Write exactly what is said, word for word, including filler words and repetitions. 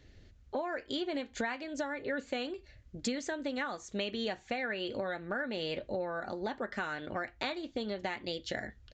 Or even if dragons aren't your thing, do something else, maybe a fairy or a mermaid or a leprechaun or anything of that nature.